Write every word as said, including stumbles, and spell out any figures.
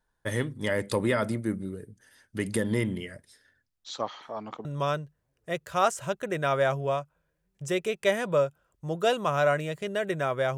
فاهم يعني الطبيعة دي ب- ب- بتجنني يعني. صح انا كمان. मान ऐं ख़ासि हक़ ॾिना विया हुआ, जेके कंहिं बि मुग़ल महाराणीअ खे न ॾिना विया।